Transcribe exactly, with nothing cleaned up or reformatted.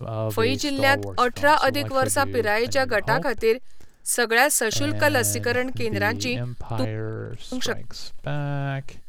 फई जिल्ल्यांत अठरा अदीक वर्सां पिरायेच्या गटा खातीर सगळ्या सशुल्क लसीकरण केंद्रांची तूं शकता.